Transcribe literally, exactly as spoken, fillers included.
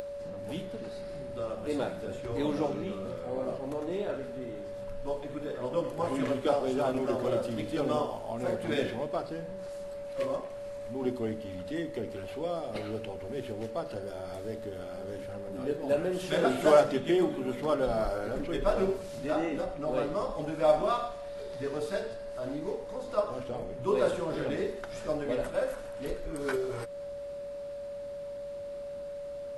vite. Et maintenant. Et aujourd'hui, on, on en est avec des... Bon, écoutez, alors donc moi, je regarde déjà, nous, les collectivités, on est retombés sur vos pattes. Comment? Nous, les collectivités, quelles qu'elles soient, vous êtes retombés sur vos pattes avec, avec la même chose. Que ce soit la T P ou que ce soit la... la mais pas nous. Là, là, normalement, on devait avoir des recettes à niveau constant. constant oui. Dotation gelée jusqu'en deux mille treize, mais... Euh,